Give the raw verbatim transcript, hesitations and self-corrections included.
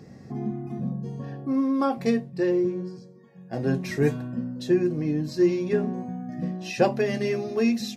Market days and a trip to the museum, shopping in weeks